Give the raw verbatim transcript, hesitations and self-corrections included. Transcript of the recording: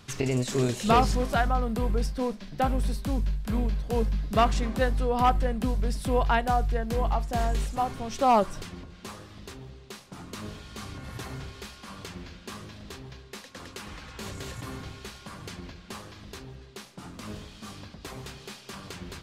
Für den Schulpflicht. Markus einmal und du bist tot, dann hustest du blutrot. Marc schenkt denn so hart, denn du bist so einer, der nur auf sein Smartphone starrt.